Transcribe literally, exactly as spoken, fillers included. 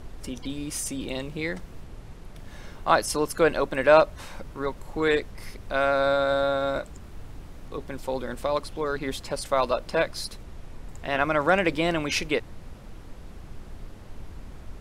the D C N here. Alright, so let's go ahead and open it up real quick. Uh, open folder in File Explorer. Here's testfile.txt. And I'm going to run it again and we should get